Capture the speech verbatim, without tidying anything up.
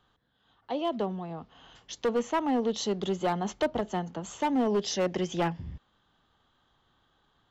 А я думаю, что вы самые лучшие друзья, на сто процентов самые лучшие друзья.